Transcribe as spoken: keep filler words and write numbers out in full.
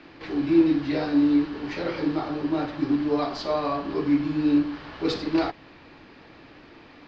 ودين الجانب وشرح المعلومات بهدوء أعصاب وبدين واستماع